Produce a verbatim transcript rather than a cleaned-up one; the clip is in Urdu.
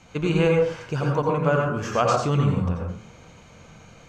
یہ بھی ہے کہ ہم کو اپنے پر وشواس کیوں نہیں ہوتا.